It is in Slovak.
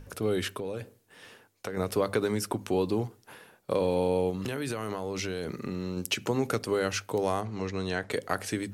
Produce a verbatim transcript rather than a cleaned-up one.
k tvojej škole, tak na tú akademickú pôdu. O, mňa by zaujímalo, že či ponúka tvoja škola možno nejaké aktivity